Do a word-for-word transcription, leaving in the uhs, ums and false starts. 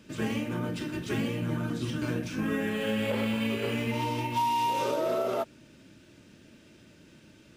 Train, I'm a sugar train, I'm a sugar train.